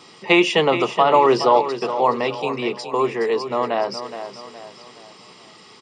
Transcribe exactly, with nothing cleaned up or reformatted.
Anticipation of the final results before making the exposure is known as